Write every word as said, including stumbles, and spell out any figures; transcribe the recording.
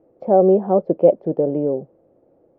Tell me how to get to The Leo.